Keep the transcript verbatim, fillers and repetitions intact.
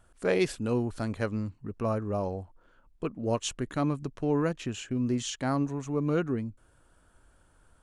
"Faith, no, thank heaven," replied Raoul. "But what's become of the poor wretches whom these scoundrels were murdering?"